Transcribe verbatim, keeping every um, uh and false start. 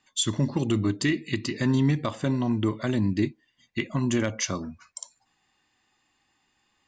Ce concours de beauté était animé par Fernando Allende et Angela Chow.